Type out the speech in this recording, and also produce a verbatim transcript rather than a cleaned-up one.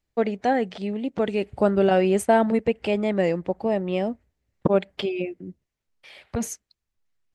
Ahorita de Ghibli, porque cuando la vi estaba muy pequeña y me dio un poco de miedo, porque, pues,